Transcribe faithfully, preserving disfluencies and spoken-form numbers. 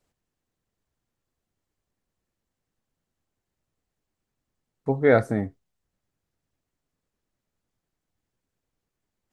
Por que assim?